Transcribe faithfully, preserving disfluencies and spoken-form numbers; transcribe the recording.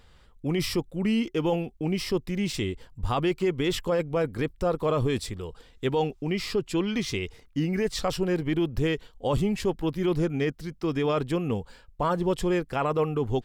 উনিশশো কুড়ি এবং উনিশশো তিরিশে ভাবেকে বেশ কয়েকবার গ্রেপ্তার করা হয়েছিল এবং উনিশশো চল্লিশে ইংরেজ শাসনের বিরুদ্ধে অহিংস প্রতিরোধের নেতৃত্ব দেওয়ার জন্য পাঁচ বছরের কারাদণ্ড ভোগ